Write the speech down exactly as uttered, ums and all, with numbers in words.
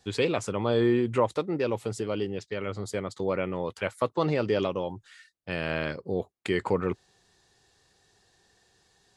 du säger Lasse, de har ju draftat en del offensiva linjespelare som senaste åren och träffat på en hel del av dem. Eh, och Cordell